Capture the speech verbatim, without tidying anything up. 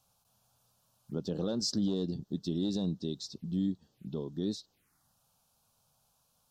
Waterlandslied utilise un texte du d'August